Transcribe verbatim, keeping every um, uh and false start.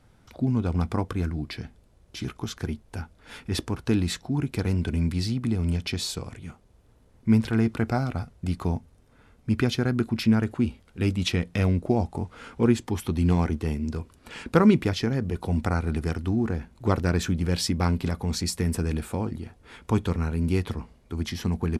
ciascuno da una propria luce, circoscritta, e sportelli scuri che rendono invisibile ogni accessorio. Mentre lei prepara, dico: «Mi piacerebbe cucinare qui». Lei dice: «È un cuoco?» Ho risposto di no ridendo. «Però mi piacerebbe comprare le verdure, guardare sui diversi banchi la consistenza delle foglie, poi tornare indietro dove ci sono quelle